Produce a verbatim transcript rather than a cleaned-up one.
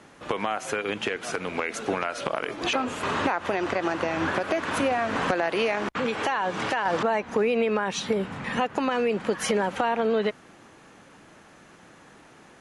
Pe masă încerc să nu mă expun la soare. Da, punem cremă de protecție, pălărie. E cald, cald, vai cu inima și acum vin puțin afară, nu de...